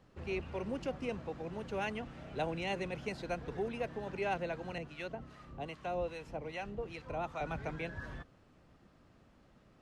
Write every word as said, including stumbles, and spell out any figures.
Que por mucho tiempo, por muchos años, las unidades de emergencia, tanto públicas como privadas de la comuna de Quillota, han estado desarrollando, y el trabajo además también